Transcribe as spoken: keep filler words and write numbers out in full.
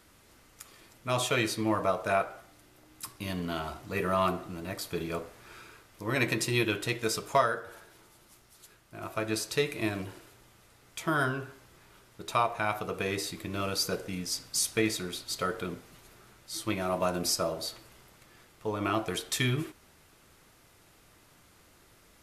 And I'll show you some more about that in uh, later on in the next video. But we're going to continue to take this apart. Now if I just take and turn the top half of the base, you can notice that these spacers start to swing out all by themselves. Pull them out, there's two.